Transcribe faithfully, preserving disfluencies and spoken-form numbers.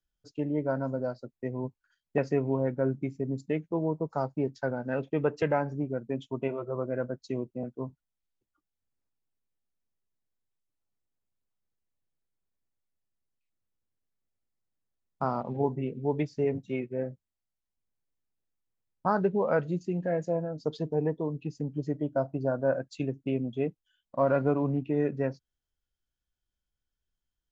के लिए गाना बजा सकते हो। जैसे वो है गलती से मिस्टेक, तो वो तो काफी अच्छा गाना है, उस पे बच्चे डांस भी करते हैं, छोटे वगैरह वगैरह बच्चे होते हैं तो। हाँ वो भी वो भी सेम चीज है। हाँ देखो, अरिजीत सिंह का ऐसा है ना, सबसे पहले तो उनकी सिंप्लिसिटी काफी ज्यादा अच्छी लगती है मुझे। और अगर उन्हीं के जैसे